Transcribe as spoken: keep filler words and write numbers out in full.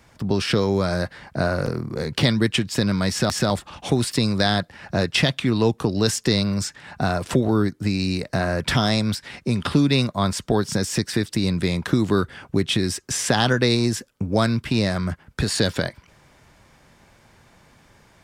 We'll show uh, uh, Ken Richardson and myself hosting that. Uh, check your local listings uh, for the uh, times, including on Sportsnet six fifty in Vancouver, which is Saturdays, one p.m. Pacific.